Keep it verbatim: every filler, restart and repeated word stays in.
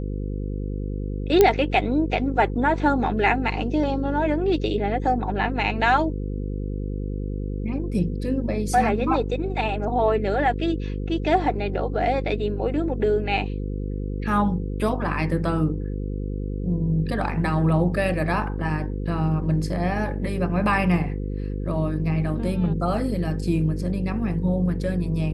Ý là cái cảnh cảnh vật nó thơ mộng lãng mạn, chứ em nói đứng với chị là nó thơ mộng lãng mạn đâu. Đáng thiệt chứ bây Quay sao lại vấn đề chính nè, một hồi nữa là cái cái kế hoạch này đổ bể tại vì mỗi đứa một đường nè. không chốt lại từ từ. Ừm, cái đoạn đầu là ok rồi đó, là ờ, mình sẽ đi bằng máy bay nè, rồi ngày đầu tiên mình Ừ. tới thì là chiều mình sẽ đi ngắm hoàng hôn và chơi nhẹ nhàng